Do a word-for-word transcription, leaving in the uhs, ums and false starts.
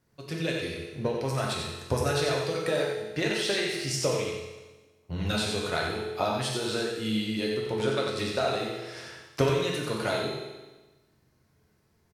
to tym lepiej, bo poznacie. Poznacie autorkę pierwszej w historii naszego kraju, a myślę, że i jakby pogrzebać gdzieś dalej, to i nie tylko kraju,